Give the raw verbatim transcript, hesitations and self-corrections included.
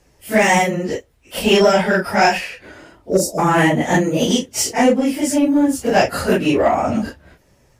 friend, Kayla, her crush was on a Nate, I believe his name was, but that could be wrong.